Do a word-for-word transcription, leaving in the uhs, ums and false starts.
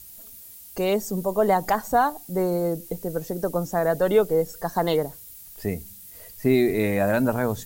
que es un poco la casa de este proyecto consagratorio que es Caja Negra. Sí, sí, eh, a grandes rasgos